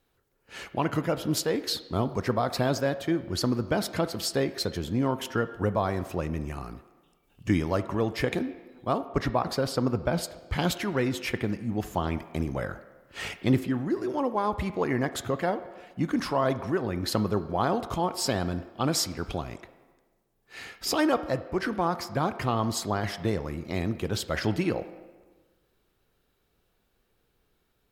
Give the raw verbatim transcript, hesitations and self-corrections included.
Want to cook up some steaks? Well, ButcherBox has that too, with some of the best cuts of steak, such as New York strip, ribeye, and filet mignon. Do you like grilled chicken? Well, ButcherBox has some of the best pasture-raised chicken that you will find anywhere. And if you really want to wow people at your next cookout, you can try grilling some of their wild-caught salmon on a cedar plank. Sign up at butcherbox.com slash daily and get a special deal.